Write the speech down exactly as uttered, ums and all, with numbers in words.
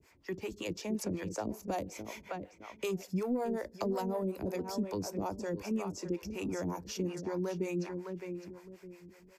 you're taking a chance on yourself. But but if you're allowing other people's thoughts or opinions to dictate your actions, you're living